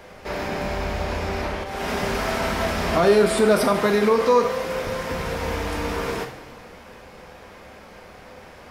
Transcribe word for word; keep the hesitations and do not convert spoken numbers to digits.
Air sudah sampai di lutut.